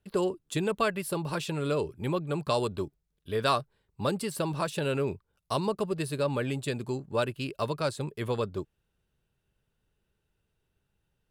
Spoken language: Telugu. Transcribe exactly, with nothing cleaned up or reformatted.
వారితో చిన్నపాటి సంభాషణలో నిమగ్నం కావొద్దు లేదా మంచి సంభాషణను అమ్మకపు దిశగా మళ్లించేందుకు వారికి అవకాశం ఇవ్వవద్దు.